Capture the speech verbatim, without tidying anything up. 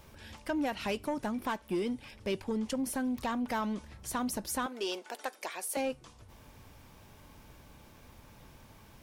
今日喺高等法院被判終身監禁，三十三年不得假釋。